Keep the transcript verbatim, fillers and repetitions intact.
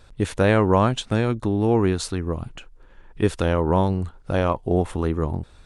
If they are right, they are gloriously right. If they are wrong, they are awfully wrong.